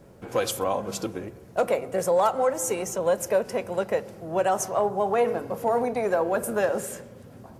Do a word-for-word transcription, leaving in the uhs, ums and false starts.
Place for all of us to be. Okay, there's a lot more to see, so let's go take a look at what else. Oh, well, wait a minute. Before we do, though, what's this?